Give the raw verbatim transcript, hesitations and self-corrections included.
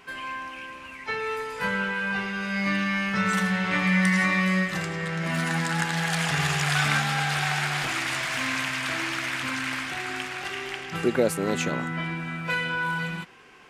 Прекрасное начало.